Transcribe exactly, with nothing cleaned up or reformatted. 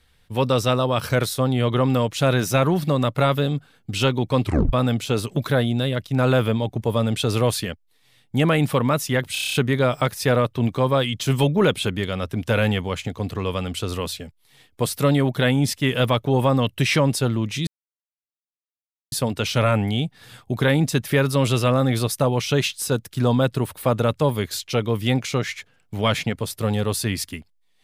Woda zalała Cherson i ogromne obszary zarówno na prawym brzegu kontrolowanym przez Ukrainę, jak i na lewym okupowanym przez Rosję. Nie ma informacji, jak przebiega akcja ratunkowa i czy w ogóle przebiega na tym terenie właśnie kontrolowanym przez Rosję. Po stronie ukraińskiej ewakuowano tysiące ludzi, są też ranni. Ukraińcy twierdzą, że zalanych zostało sześćset kilometrów kwadratowych, z czego większość właśnie po stronie rosyjskiej.